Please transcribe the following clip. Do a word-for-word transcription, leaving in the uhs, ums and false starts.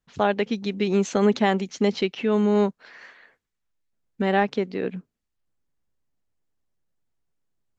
Sardaki gibi insanı kendi içine çekiyor mu? Merak ediyorum.